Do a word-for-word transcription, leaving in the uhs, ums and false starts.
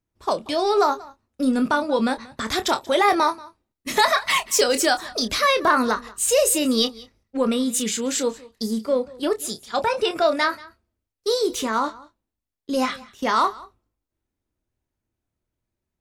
跑丢了，你能帮我们把它找回来吗？哈哈，球球，你太棒了，谢谢你。我们一起数数，一共有几条斑点狗呢？一条，两条。